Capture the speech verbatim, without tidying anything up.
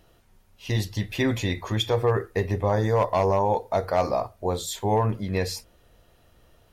His deputy, Christopher Adebayo Alao-Akala, was sworn in yesterday.